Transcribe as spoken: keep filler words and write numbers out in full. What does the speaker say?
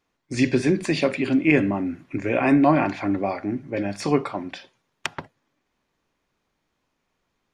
Sie besinnt sich auf ihren Ehemann und will einen Neuanfang wagen, wenn er zurückkommt.